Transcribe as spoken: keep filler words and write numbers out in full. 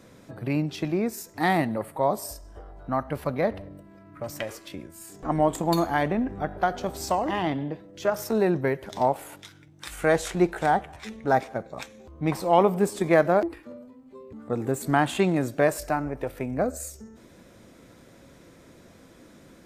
green chilies, and of course, not to forget, processed cheese. I'm also going to add in a touch of salt and just a little bit of freshly cracked black pepper. Mix all of this together. Well, this mashing is best done with your fingers.